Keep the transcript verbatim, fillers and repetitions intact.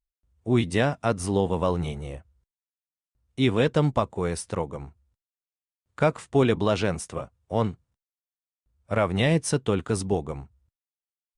уйдя от злого волнения. И в этом покое строгом, как в поле блаженства, он равняется только с Богом.